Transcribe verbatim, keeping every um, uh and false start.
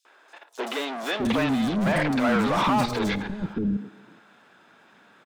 The gang then planned to use McIntyre as a hostage.